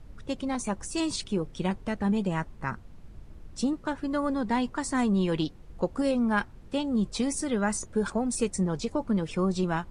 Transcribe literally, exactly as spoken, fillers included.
的な作戦指揮を嫌ったためであった。鎮火不能の大火災により、黒煙が天に中するワスプ本節の時刻の表示は